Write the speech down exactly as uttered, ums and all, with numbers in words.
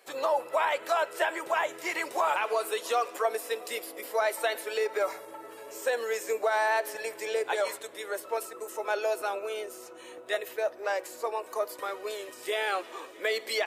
To know why, God tell me why it didn't work. I was a young promising dips before I signed to label. Same reason why I had to leave the label. I used to be responsible for my loss and wins. Then it felt like someone cut my wings. Damn, maybe I